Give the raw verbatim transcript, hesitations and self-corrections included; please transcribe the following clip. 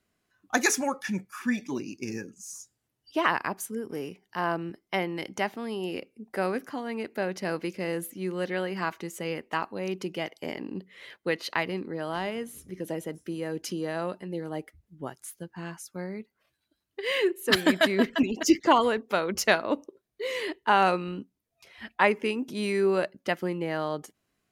I guess more concretely is. Yeah, absolutely. Um, and definitely go with calling it Boto because you literally have to say it that way to get in, which I didn't realize because I said B O T O and they were like, what's the password? So you do need to call it Boto. Um, I think you definitely nailed